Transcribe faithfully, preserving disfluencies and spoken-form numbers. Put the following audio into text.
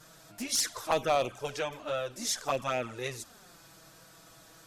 diş kadar kocam, e, diş kadar lezzetli.